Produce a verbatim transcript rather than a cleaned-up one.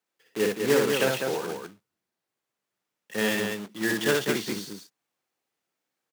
if you have a chessboard and your chess pieces